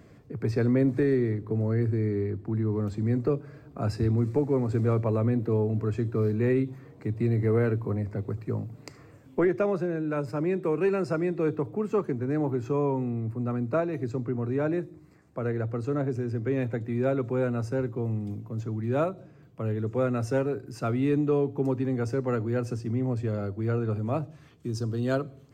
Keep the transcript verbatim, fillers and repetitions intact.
Especialmente, como es de público conocimiento, hace muy poco hemos enviado al Parlamento un proyecto de ley que tiene que ver con esta cuestión. Hoy estamos en el lanzamiento, relanzamiento de estos cursos que entendemos que son fundamentales, que son primordiales, para que las personas que se desempeñan en esta actividad lo puedan hacer con, con seguridad, para que lo puedan hacer sabiendo cómo tienen que hacer para cuidarse a sí mismos y a cuidar de los demás y desempeñar